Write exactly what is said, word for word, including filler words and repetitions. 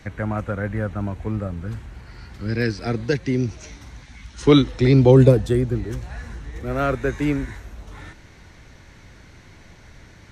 ಎಟ್ಟೆ ಮಾತ ರೆಡಿ ಆದ ನಮ್ಮ ಕುಲ್ದಂದು ವೇರ್ ಇಸ್ ಅರ್ಧ ಟೀಮ್ ಫುಲ್ ಕ್ಲೀನ್ ಬೌಲ್ಡ್ ಜೈದಲ್ಲಿ ನನ್ನ ಅರ್ಧ ಟೀಮ್